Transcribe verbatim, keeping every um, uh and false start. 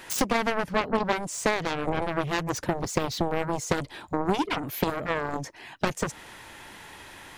together with what we once said. I remember we had this conversation where we said, we don't feel old, but to